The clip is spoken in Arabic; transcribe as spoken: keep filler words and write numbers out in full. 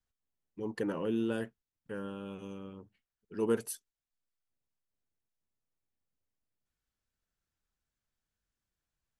ممكن اقول لك آه، روبرت.